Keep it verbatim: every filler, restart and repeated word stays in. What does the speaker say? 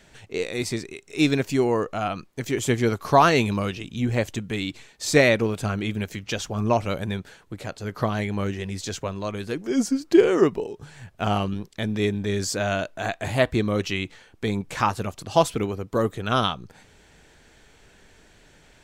He says even if you're um, if you're so if you're the crying emoji, you have to be sad all the time, even if you've just won Lotto. And then we cut to the crying emoji, and he's just won Lotto. He's like, "This is terrible." Um, and then there's uh, a, a happy emoji being carted off to the hospital with a broken arm.